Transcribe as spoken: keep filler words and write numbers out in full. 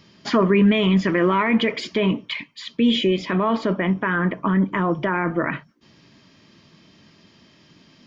Fossil remains of a large extinct species have also been found on Aldabra.